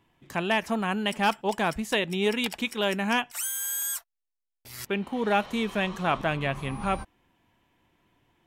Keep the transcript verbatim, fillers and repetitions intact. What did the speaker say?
คันแรกเท่านั้นนะครับโอกาสพิเศษนี้รีบคลิกเลยนะฮะเป็นคู่รักที่แฟนคลับต่างอยากเห็นภาพ